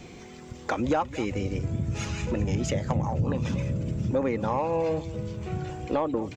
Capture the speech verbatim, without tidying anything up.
cảm giác thì thì, thì mình nghĩ sẽ không ổn này, bởi vì nó nó đủ